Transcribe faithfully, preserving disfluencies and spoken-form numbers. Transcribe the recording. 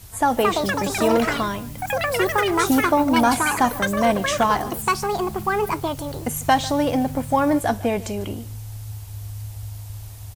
Salvation for humankind. People must suffer many trials, especially in the performance of their duty. Especially in the performance of their duty.